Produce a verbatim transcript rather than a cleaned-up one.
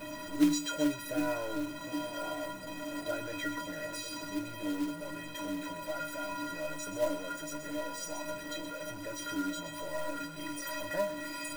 at least twenty thousand um, diametric clearance, maybe even a little bit more, maybe twenty, twenty-five thousand yards. The more I work, it's a bit of a slop into it, but I think that's pretty reasonable for our needs. Okay?